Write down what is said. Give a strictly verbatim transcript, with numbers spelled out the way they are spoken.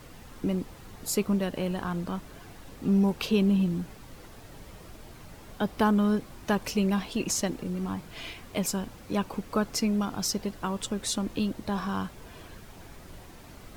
men sekundært alle andre, må kende hende. Og der er noget, der klinger helt sandt ind i mig. Altså, jeg kunne godt tænke mig at sætte et aftryk som en, der har